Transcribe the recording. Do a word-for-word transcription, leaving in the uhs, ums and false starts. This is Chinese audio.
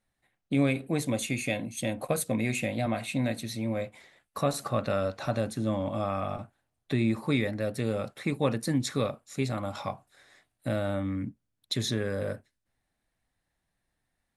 因为为什么去选选 Costco 没有选亚马逊呢？就是因为 Costco 的它的这种呃，对于会员的这个退货的政策非常的好，嗯，就是